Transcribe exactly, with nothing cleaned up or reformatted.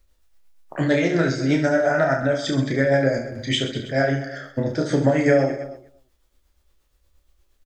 كنا جايين نازلين، انا انا عن نفسي قمت جاي قالع التيشيرت بتاعي ونطيت في الميه.